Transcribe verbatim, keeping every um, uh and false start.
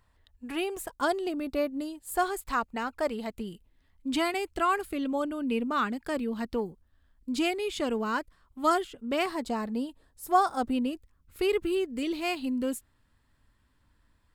ડ્રીમ્ઝ અનલિમિટેડની સહ સ્થાપના કરી હતી, જેણે ત્રણ ફિલ્મોનું નિર્માણ કર્યું હતું, જેની શરૂઆત વર્ષ બે હજારની સ્વ અભિનીત ફિર ભી દિલ હૈ હિન્દુસ્